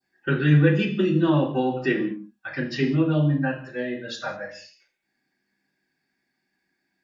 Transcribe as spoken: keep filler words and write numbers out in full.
Rydw i wedi blino o bob dim ac yn teimlo fel mynd adre i fy stafell.